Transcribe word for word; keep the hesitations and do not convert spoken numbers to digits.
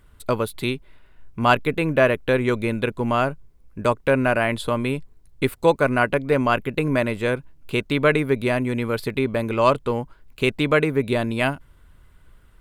Awasthi, marketing director Yogendra Kumar, doctor Narayanaswamy, IFFCO Karnataka ਦੇ marketing manager, ਖੇਤੀਬਾੜੀ ਵਿਗਿਆਨ ਯੂਨੀਵਰਸਿਟੀ, ਬੰਗਲੌਰ ਤੋਂ ਖੇਤੀਬਾੜੀ ਵਿਗਿਆਨੀਆਂ